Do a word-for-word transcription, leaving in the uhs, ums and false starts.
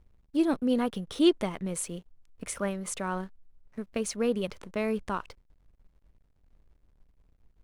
"You don't mean I can keep that, Missy?" exclaimed Estralla, her face radiant at the very thought.